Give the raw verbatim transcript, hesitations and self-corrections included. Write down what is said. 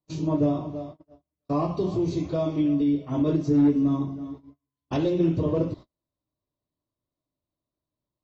സൂക്ഷ്മത കാത്തു സൂക്ഷിക്കാൻ വേണ്ടി അമൽ ചെയ്യുന്ന അല്ലെങ്കിൽ പ്രവർത്തി